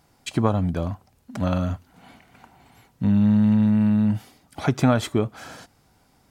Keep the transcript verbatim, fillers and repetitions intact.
시기 바랍니다. 아, 음, 화이팅 하시고요.